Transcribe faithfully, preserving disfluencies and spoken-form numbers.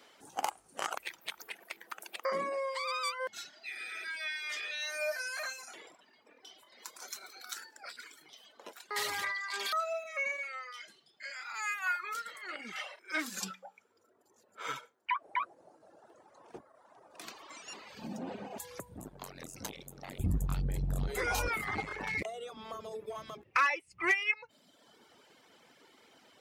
Ice cream?